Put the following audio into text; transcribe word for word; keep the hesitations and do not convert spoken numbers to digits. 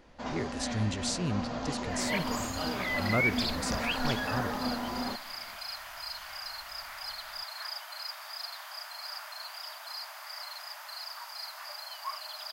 Here the stranger seemed disconcerted and muttered to himself quite audibly.